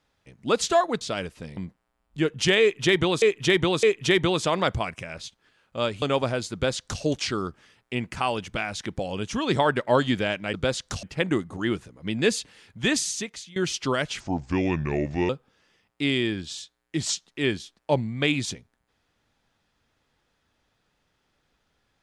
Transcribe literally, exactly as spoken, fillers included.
Let's start with side of things. You know, Jay Jay Billis Jay Billis Jay Billis on my podcast. Uh, Villanova has the best culture in college basketball, and it's really hard to argue that. And I the best tend to agree with him. I mean, this this six year stretch for Villanova is is is amazing.